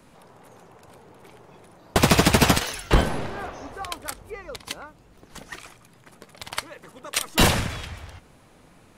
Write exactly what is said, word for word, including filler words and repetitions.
Куда он застрелился, а? Эй, ты куда пошел?